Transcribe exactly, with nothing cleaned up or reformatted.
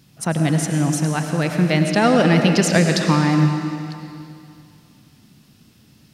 side of medicine and also life away from Bairnsdale. And I think just over time,